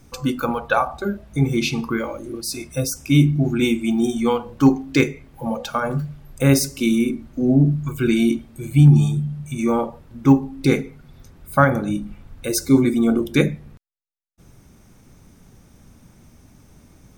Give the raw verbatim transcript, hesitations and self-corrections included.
To become a doctor in Haitian Creole, you will say, est-ce que vous voulez venir un docteur? One more time. Est-ce que vous voulez venir un docteur? Finally, est-ce que vous voulez venir un docteur?